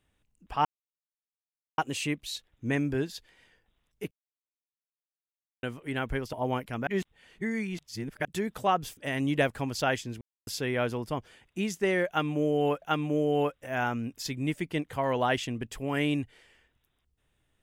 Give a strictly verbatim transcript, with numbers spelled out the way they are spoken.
partnerships, members. It, you know, people say, I won't come back. Do clubs, and you'd have conversations with the C E Os all the time. Is there a more a more um, significant correlation between